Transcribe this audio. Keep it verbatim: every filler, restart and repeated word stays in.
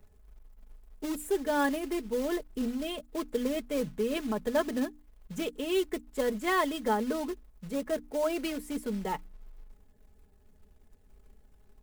उस गाने दे बोल इन्ने उतले ते बेमतलब न जे एह् इक चर्जै आह्‌ली गल्ल होग जेकर कोई बी उस्सी सुनदा ऐ।